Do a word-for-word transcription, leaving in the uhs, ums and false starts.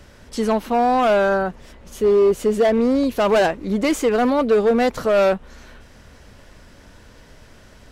Petits-enfants, euh, ses, ses amis, enfin voilà. L'idée c'est vraiment de remettre... Euh,